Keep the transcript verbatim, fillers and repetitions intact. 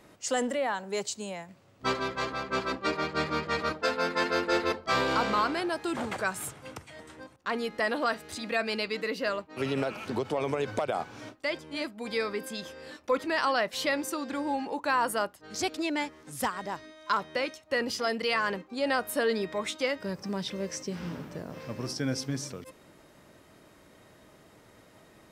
Šlendrián věčný je. A máme na to důkaz. Ani tenhle v Příbrami nevydržel. Vidím, jak Gottwald normálně padá. Teď je v Budějovicích. Pojďme ale všem soudruhům ukázat. Řekněme záda. A teď ten šlendrián je na celní poště. Jak to má člověk stihnout, jo? A prostě nesmysl.